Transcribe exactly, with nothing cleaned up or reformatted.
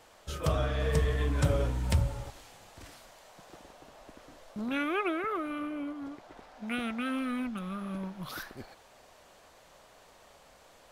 Schweine. No, no, no, no, no.